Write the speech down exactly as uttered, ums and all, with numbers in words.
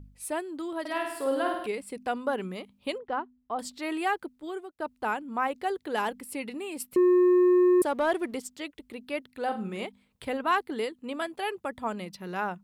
सन दू हजार सोलह के सितम्बरमे हिनका ऑस्ट्रेलियाक पूर्व कप्तान माइकल क्लार्क सिडनी स्थित सबअर्व डिस्ट्रिक्ट क्रिकेट क्लबमे खेलबाक लेल निमन्त्रण पठौने छलाह।